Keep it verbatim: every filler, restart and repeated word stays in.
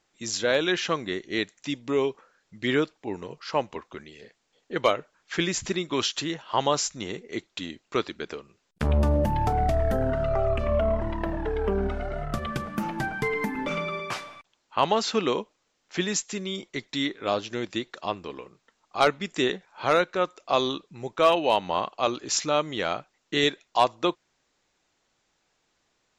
ইসরায়েলের সঙ্গে এর তীব্র বিরোধপূর্ণ সম্পর্ক নিয়ে। এবার ফিলিস্তিনি গোষ্ঠী হামাস নিয়ে একটি প্রতিবেদন। হামাস হলো ফিলিস্তিনি একটি রাজনৈতিক আন্দোলন। আরবিতে হারাকাত আল মুকাওয়ামা আল ইসলামিয়া এর আদ্য